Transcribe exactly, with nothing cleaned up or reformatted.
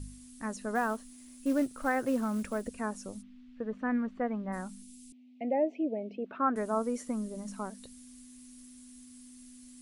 As for Ralph, he went quietly home toward the castle, for the sun was setting now, and as he went he pondered all these things in his heart.